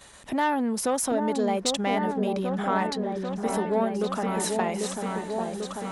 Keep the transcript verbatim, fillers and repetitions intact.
Panarin was also a middle-aged man of medium height, with a worn look on his face.